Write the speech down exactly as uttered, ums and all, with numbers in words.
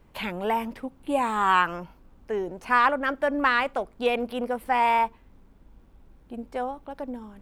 แข็งแรงทุกอย่างตื่นเช้ารดน้ำต้นไม้ตกเย็นกินกาแฟกินโจ๊กแล้วก็นอน